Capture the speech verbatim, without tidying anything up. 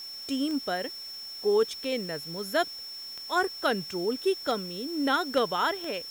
Team پر coach کے نظم و ضبط اور کنٹرول کی کمی ناگوار ہے۔